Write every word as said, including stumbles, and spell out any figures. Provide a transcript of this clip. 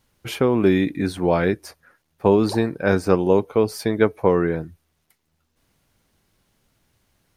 Marshall Lee is white, posing as a local Singaporean.